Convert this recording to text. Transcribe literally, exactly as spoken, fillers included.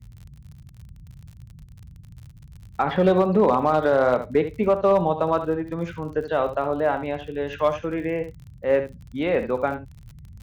আসলে বন্ধু আমার আহ, ব্যক্তিগত মতামত যদি তুমি শুনতে চাও, তাহলে আমি আসলে সশরীরে আহ, গিয়ে দোকান